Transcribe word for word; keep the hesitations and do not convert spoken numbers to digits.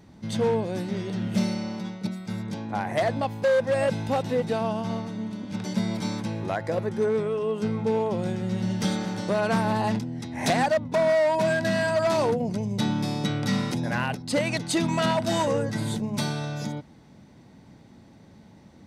toys. I had my favorite puppy dog, like other girls and boys, but I had a bow and arrow, and I'd take it to my woods.